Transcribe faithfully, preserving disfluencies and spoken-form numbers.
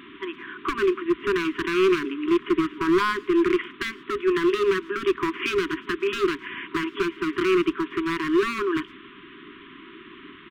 come l'imposizione a Israele e alle milizie di Hezbollah del rispetto di una linea blu di confine da stabilire, la richiesta a Israele di consegnare all'ONU la